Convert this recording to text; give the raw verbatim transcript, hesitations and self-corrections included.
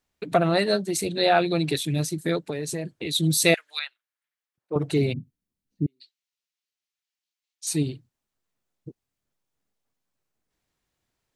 para no decirle algo ni que suene así feo, puede ser, es un ser bueno, porque sí,